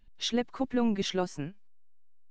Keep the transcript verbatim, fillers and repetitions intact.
Schleppkupplung geschlossen.